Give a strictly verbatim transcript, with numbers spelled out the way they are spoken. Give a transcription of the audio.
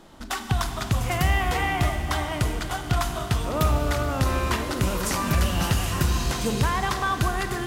You light up my world.